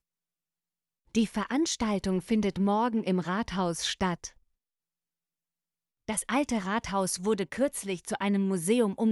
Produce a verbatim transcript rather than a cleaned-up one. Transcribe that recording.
Die Veranstaltung findet morgen im Rathaus statt. Das alte Rathaus wurde kürzlich zu einem Museum umgebaut.